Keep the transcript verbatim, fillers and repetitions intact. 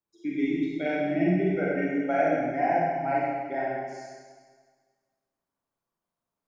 Feelings were mainly produced by Mad Mike Banks.